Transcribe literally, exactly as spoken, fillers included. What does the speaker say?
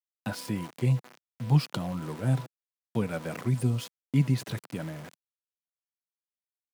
Así que busca un lugar fuera de ruidos y distracciones.